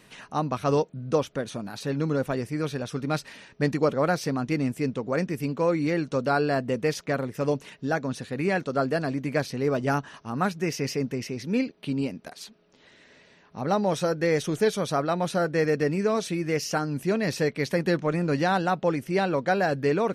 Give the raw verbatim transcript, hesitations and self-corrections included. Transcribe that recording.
han bajado dos personas. El número de fallecidos en las últimas veinticuatro horas se mantiene en ciento cuarenta y cinco y el total de test que ha realizado la Consejería, el total de analíticas, se eleva ya a más de sesenta y seis mil quinientas. Hablamos de sucesos, hablamos de detenidos y de sanciones que está interponiendo ya la policía local de Lorca.